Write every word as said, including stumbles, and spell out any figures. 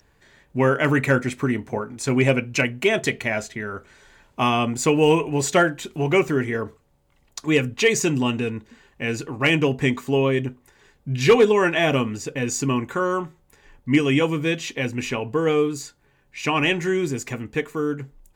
where every character is pretty important. So we have a gigantic cast here. Um, so we'll we'll start. We'll go through it here. We have Jason London as Randall Pink Floyd, Joey Lauren Adams as Simone Kerr, Mila Jovovich as Michelle Burrows, Sean Andrews as Kevin Pickford,